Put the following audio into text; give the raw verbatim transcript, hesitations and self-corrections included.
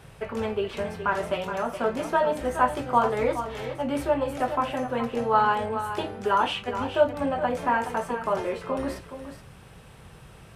recommendations para sa inyo. So, this one is the Sassy Colors. And this one is the Fashion twenty-one Stick Blush. At dito muna tayo sa Sassy Colors. Kung gusto